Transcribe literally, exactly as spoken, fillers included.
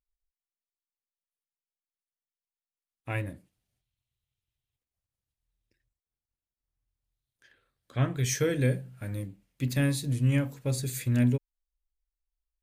Aynen. Kanka şöyle hani bir tanesi Dünya Kupası finali